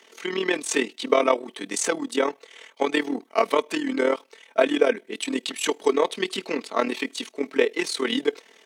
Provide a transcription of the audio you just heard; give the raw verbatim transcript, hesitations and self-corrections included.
Fluminense qui barre la route des Saoudiens. Rendez-vous à vingt et une heures. Al Hilal est une équipe surprenante mais qui compte un effectif complet et solide.